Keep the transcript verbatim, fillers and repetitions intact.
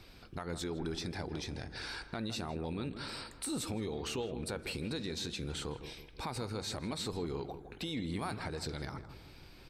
大概只有五六千台，五六千台。那你想，我们自从有说我们在评这件事情的时候，帕萨特什么时候有低于一万台的这个量？